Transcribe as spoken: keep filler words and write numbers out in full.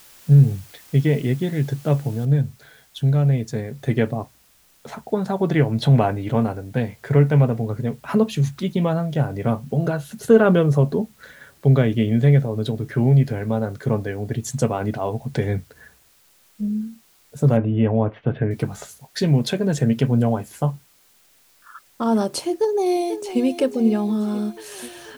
음. 이게 얘기를 듣다 보면은 중간에 이제 되게 막 사건 사고들이 엄청 많이 일어나는데 그럴 때마다 뭔가 그냥 한없이 웃기기만 한 게 아니라 뭔가 씁쓸하면서도 뭔가 이게 인생에서 어느 정도 교훈이 될 만한 그런 내용들이 진짜 많이 나오거든. 음. 그래서 난 이 영화 진짜 재밌게 봤었어. 혹시 뭐 최근에 재밌게 본 영화 있어? 아, 나 최근에 재밌게 본 영화.